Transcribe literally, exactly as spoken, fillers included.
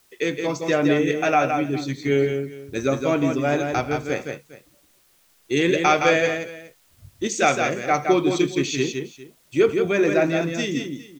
est consterné à la vue de ce que les enfants d'Israël avaient fait. Il avait, il savait qu'à cause de ce péché, Dieu pouvait les anéantir.